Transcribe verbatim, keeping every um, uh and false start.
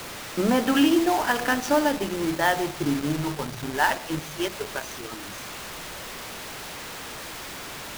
Medulino alcanzó la dignidad de tribuno consular en siete ocasiones.